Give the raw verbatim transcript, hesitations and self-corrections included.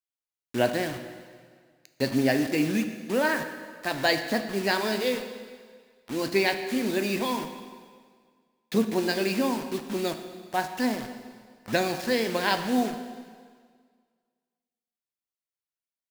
de la terre. sept milliards, il était huit plats, ça baille sept milliards à manger. Nous étions actifs, religion. Tout le monde dans la religion, tout le monde dans le pasteur. Danser, bravo.